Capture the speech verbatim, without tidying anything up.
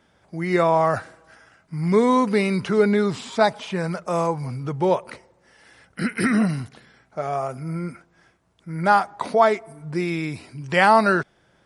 We are moving to a new section of the book. uh, n- not quite the downer